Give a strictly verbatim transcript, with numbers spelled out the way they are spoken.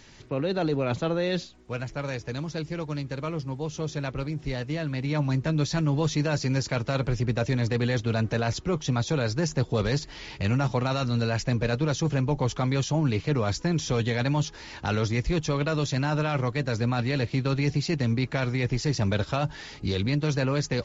Pablo Dali, buenas tardes. Buenas tardes. Tenemos el cielo con intervalos nubosos en la provincia de Almería, aumentando esa nubosidad sin descartar precipitaciones débiles durante las próximas horas de este jueves, en una jornada donde las temperaturas sufren pocos cambios o un ligero ascenso. Llegaremos a los dieciocho grados en Adra, Roquetas de Mar y El Ejido, diecisiete en Vícar, dieciséis en Berja, y el viento es del oeste